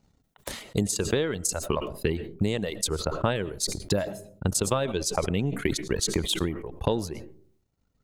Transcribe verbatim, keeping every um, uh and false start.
In severe encephalopathy, neonates are at a higher risk of death, and survivors have an increased risk of cerebral palsy.